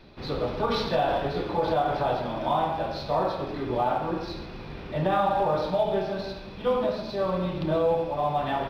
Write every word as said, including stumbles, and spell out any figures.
So the first step is, of course, advertising online. That starts with Google AdWords. And now for a small business, you don't necessarily need to know what online advertising